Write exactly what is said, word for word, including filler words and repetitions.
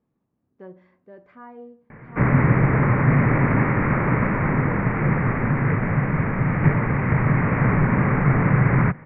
The the Thai, Thai